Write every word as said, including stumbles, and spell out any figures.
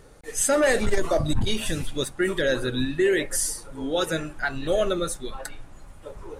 Some earlier publications was printed as the lyrics was an anonymous work.